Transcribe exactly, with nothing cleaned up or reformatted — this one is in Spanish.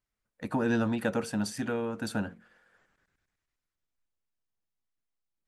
Es como de dos mil catorce, no sé si lo te suena.